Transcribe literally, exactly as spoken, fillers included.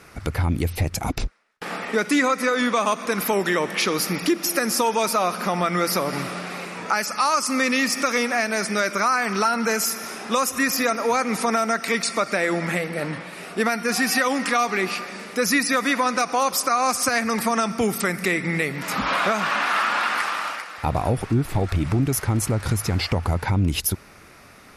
Er bekam ihr Fett ab. Ja, die hat ja überhaupt den Vogel abgeschossen. Gibt's denn sowas auch, kann man nur sagen. Als Außenministerin eines neutralen Landes lässt die sich einen Orden von einer Kriegspartei umhängen. Ich meine, das ist ja unglaublich. Das ist ja wie wenn der Papst eine Auszeichnung von einem Puff entgegennimmt. Ja. Aber auch ÖVP-Bundeskanzler Christian Stocker kam nicht zu